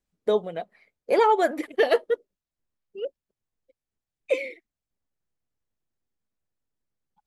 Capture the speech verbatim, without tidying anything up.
دومنا. ايه العبط ده؟